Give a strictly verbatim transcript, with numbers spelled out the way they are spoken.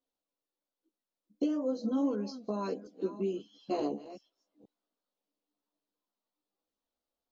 There was no respite to be had.